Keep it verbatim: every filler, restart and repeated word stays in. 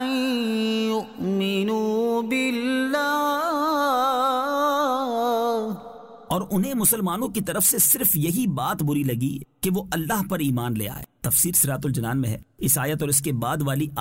युमिनू बिल्लाह। और उन्हें मुसलमानों की तरफ से सिर्फ यही बात बुरी लगी कि वो अल्लाह पर ईमान ले आए। तफसीर सिरातुल जनान में है। इस आयत और इसके बाद वाली